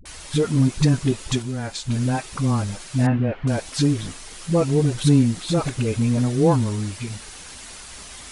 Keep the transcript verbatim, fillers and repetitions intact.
Certainly tempted to rest in that climate and at that season, but would have seemed suffocating in a warmer region.